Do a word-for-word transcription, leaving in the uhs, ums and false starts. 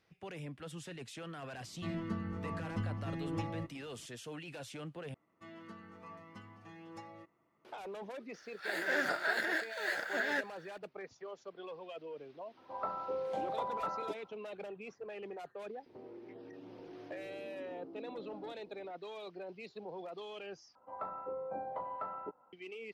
por ejemplo, a su selección, a Brasil, de cara a Qatar dos mil veintidós? ¿Es obligación, por ejemplo? Ah, não vou dizer que é porque é demasiada pressão sobre os jogadores, não? Eu creo que o Brasil ha hecho uma grandíssima eliminatória. Eh, temos um bom treinador, grandíssimos jogadores. Vinícius.